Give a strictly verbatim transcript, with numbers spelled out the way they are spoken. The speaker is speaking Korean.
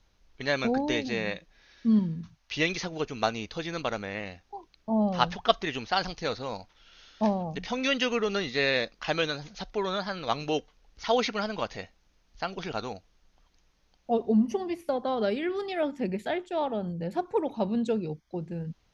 왜냐하면 그때 오, 이제 음, 비행기 사고가 좀 많이 터지는 바람에 다 어, 표값들이 좀 싼 상태여서 어, 근데 평균적으로는 이제 가면은 삿포로는 한 왕복 사, 오십은 하는 것 같아. 싼 곳을 가도. 어, 엄청 비싸다. 나 일본이라서 되게 쌀 줄 알았는데 삿포로 가본 적이 없거든.